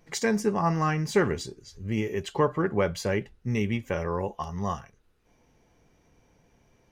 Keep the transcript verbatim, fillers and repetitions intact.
extensive online services via its corporate website, Navy Federal Online.